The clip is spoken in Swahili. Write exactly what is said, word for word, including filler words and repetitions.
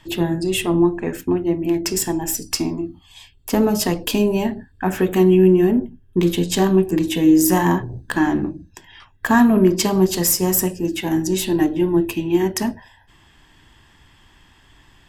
kilichoanzishwa mwaka elfu moja mia tisa na sitini. Chama cha Kenya African Union ndicho chama kilichoizaa KANU. KANU ni chama cha siasa kilichoanzishwa na Jomo Kenyatta